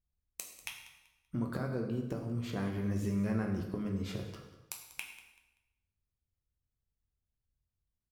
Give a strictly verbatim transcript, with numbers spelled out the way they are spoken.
mukaaga gaitaho mushanju nizingana na ikumi n'ishatu.